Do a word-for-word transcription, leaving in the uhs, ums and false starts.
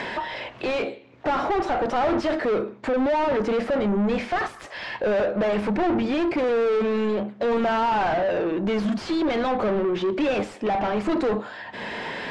Et par contre, à contrario, dire que pour moi le téléphone est néfaste, euh, ben, il ne faut pas oublier qu'on euh, a euh, des outils maintenant comme le G P S, l'appareil photo.